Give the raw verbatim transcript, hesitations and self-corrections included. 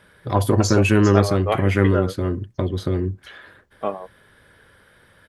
عاوز تروح مثلا بالظبط، جيم، ساعة مثلا ولا تروح واحد جيم كده. مثلا عاوز مثلا اه